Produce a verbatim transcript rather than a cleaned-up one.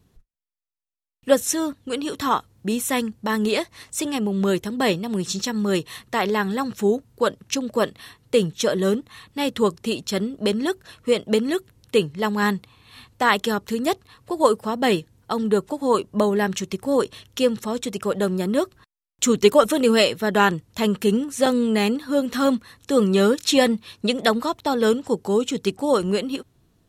Luật sư Nguyễn Hữu Thọ, bí danh Ba Nghĩa, sinh ngày mười tháng bảy năm một nghìn chín trăm mười tại làng Long Phú, quận Trung Quận, tỉnh Chợ Lớn, nay thuộc thị trấn Bến Lức, huyện Bến Lức, tỉnh Long An. Tại kỳ họp thứ nhất, Quốc hội khóa bảy, ông được Quốc hội bầu làm Chủ tịch Quốc hội kiêm Phó Chủ tịch Hội đồng Nhà nước. Chủ tịch Quốc hội Vương Đình Huệ và đoàn thành kính dâng nén hương thơm tưởng nhớ tri ân những đóng góp to lớn của cố Chủ tịch Quốc hội Nguyễn Hữu